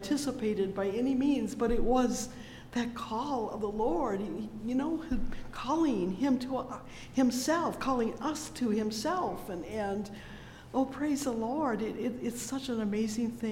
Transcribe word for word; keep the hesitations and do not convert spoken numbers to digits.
anticipated by any means, but it was that call of the Lord, you know, calling him to himself, calling us to himself. And, and oh, praise the Lord. It, it, it's such an amazing thing.